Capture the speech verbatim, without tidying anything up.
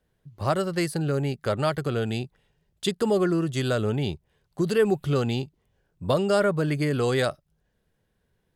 భారతదేశంలోని కర్ణాటకలోని చిక్కమగళూరు జిల్లాలోని కుద్రేముఖ్లోని బంగారబలిగె లోయ.